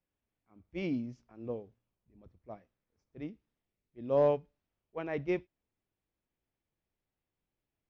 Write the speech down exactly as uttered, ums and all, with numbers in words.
and peace and love, they multiply. Verse three, beloved, when I gave